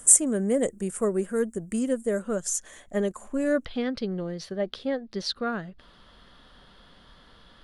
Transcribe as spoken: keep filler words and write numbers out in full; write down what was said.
seem a minute before we heard the beat of their hoofs and a queer panting noise that I can't describe.